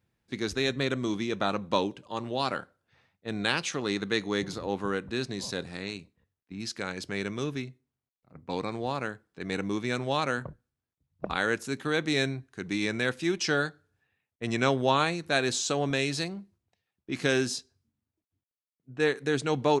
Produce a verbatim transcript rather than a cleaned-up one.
because they had made a movie about a boat on water. And naturally, the bigwigs over at Disney said, hey, these guys made a movie about a boat on water. They made a movie on water. Pirates of the Caribbean could be in their future. And you know why that is so amazing? Because there, there's no boat